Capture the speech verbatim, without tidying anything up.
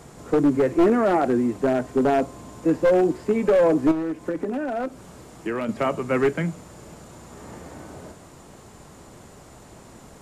couldn't get in or out of these docks without this old sea dog's ears pricking up. You're on top of everything?